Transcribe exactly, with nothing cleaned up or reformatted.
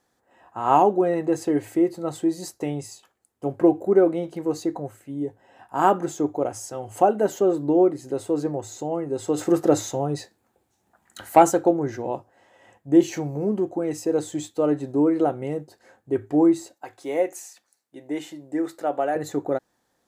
Há algo ainda a ser feito na sua existência. Então procure alguém em quem você confia. Abra o seu coração. Fale das suas dores, das suas emoções, das suas frustrações. Faça como Jó. Deixe o mundo conhecer a sua história de dor e lamento. Depois, aquiete-se e deixe Deus trabalhar em seu coração.